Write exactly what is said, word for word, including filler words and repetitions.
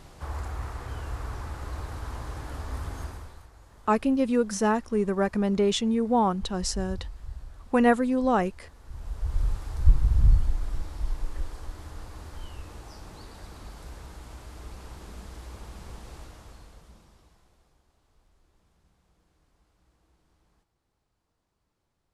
I can give you exactly the recommendation you want, I said. Whenever you like.